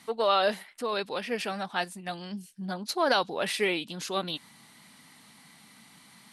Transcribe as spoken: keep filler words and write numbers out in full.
如果作为博士生的话，能能做到博士，已经说明